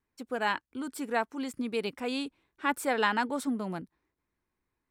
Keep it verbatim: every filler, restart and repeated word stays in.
मानसिफोरा लुथिग्रा पुलिसनि बेरेखायै हाथियार लाना गसंदोंमोन।